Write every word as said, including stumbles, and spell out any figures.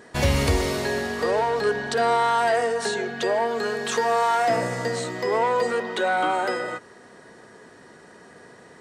Roll the dice, you don't live twice. Roll the dice.